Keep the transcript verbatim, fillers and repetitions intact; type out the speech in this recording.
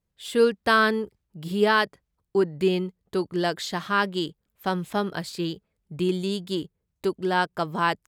ꯁꯨꯜꯇꯥꯟ ꯘꯤꯌꯥꯊ ꯎꯗ ꯗꯤꯟ ꯇꯨꯘꯂꯛ ꯁꯥꯍꯒꯤ ꯐꯝꯐꯝ ꯑꯁꯤ ꯗꯤꯜꯂꯤꯒꯤ ꯇꯨꯘꯂꯀꯥꯕꯥꯗ